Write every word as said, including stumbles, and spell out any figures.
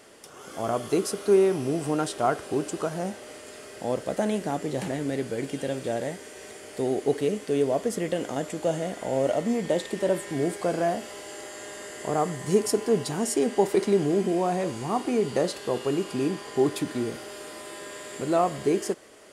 और आप देख सकते हो ये मूव होना स्टार्ट हो चुका है और पता नहीं कहाँ पे जा रहा है, मेरे बेड की तरफ जा रहा है। तो ओके, तो ये वापस रिटर्न आ चुका है और अभी ये डस्ट की तरफ मूव कर रहा है और आप देख सकते हो जहाँ से ये परफेक्टली मूव हुआ है वहाँ पे ये डस्ट प्रॉपर्ली क्लीन हो चुकी है। मतलब आप देख सकते